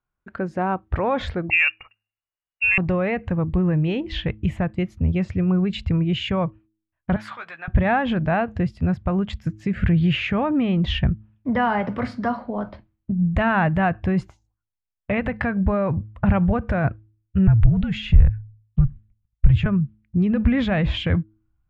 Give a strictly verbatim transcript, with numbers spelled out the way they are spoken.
только за прошлый год. Но до этого было меньше, и, соответственно, если мы вычтем еще расходы на пряжу, да, то есть у нас получится цифра еще меньше. Да, это просто доход. Да, да, то есть это как бы работа на будущее, вот, причем не на ближайшее